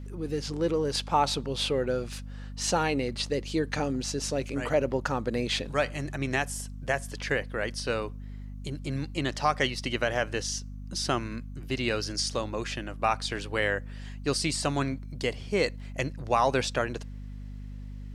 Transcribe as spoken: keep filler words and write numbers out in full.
with as little as possible sort of signage that here comes this like incredible right. combination. Right. And I mean, that's, that's the trick, right? So in, in, in a talk I used to give, I'd have this, some videos in slow motion of boxers where you'll see someone get hit, and while they're starting to